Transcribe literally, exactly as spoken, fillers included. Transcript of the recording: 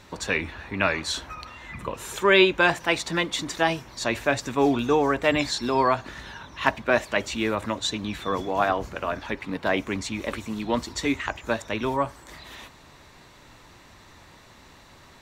or two, who knows. I've got three birthdays to mention today. So first of all, Laura Dennis. Laura, happy birthday to you. I've not seen you for a while, but I'm hoping the day brings you everything you want it to. Happy birthday, Laura.